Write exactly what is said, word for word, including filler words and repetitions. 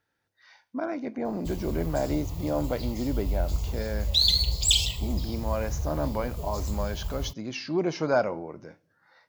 من اگه بیام اونجا جلوی مریض بیام و اینجوری بگم که این بیمارستانم با این آزمایشگاهش دیگه شورشو در آورده،